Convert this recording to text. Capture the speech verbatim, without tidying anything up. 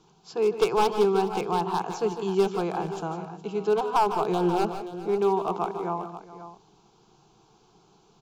So you take one human, take one heart, so it's easier for you to answer. If you don't know how about your love, you know about your